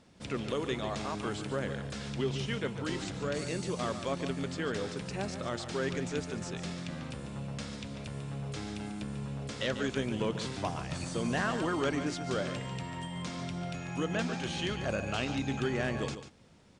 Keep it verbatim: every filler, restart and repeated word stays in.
After loading our hopper sprayer, we'll shoot a brief spray into our bucket of material to test our spray consistency. Everything looks fine, so now we're ready to spray. Remember to shoot at a ninety degree angle.